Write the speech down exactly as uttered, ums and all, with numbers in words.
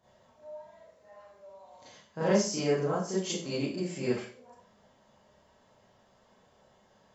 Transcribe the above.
россия двадцать четыре эфир